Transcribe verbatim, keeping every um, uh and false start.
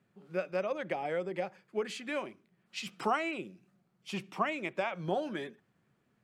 that, that other guy or the guy, what is she doing? She's praying. She's praying at that moment.